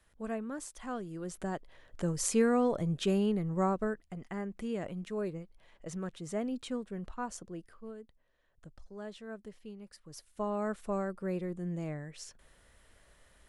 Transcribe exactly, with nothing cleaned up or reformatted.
What I must tell you is that though Cyril and Jane and Robert and Anthea enjoyed it as much as any children possibly could, the pleasure of the phoenix was far, far greater than theirs.